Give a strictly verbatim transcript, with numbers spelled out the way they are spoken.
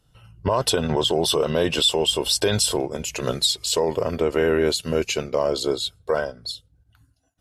Martin was also a major source of stencil instruments sold under various merchandisers' brands.